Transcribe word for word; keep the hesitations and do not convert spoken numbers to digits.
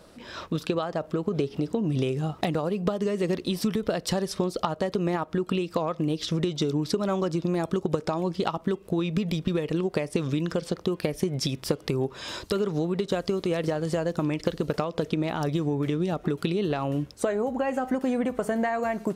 उसके बाद आप लोग को देखने को मिलेगा। एंड और एक बात गाइज, अगर इस वीडियो पे अच्छा रिस्पांस आता है तो मैं आप लोग के लिए एक और नेक्स्ट वीडियो जरूर से बनाऊंगा जिसमें मैं आप लोग को बताऊंगा कि आप लोग कोई भी डीपी बैटल को कैसे विन कर सकते हो, कैसे जीत सकते हो। तो अगर वो वीडियो चाहते हो तो यार ज़्यादा से ज़्यादा कमेंट करके बताओ ताकि मैं आगे वो वीडियो भी आप लोग के लिए लाऊं। सो आई होप गाइज आप लोग को ये वीडियो पसंद आया होगा एंड कुछ